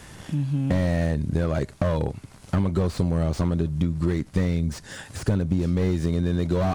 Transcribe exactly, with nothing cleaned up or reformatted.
mm-hmm. and they're like, oh, I'm gonna go somewhere else, I'm gonna do great things, it's gonna be amazing, and then they go out